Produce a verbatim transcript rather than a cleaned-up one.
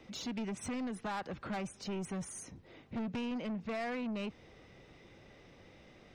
should be the same as that of Christ Jesus, who being in very nature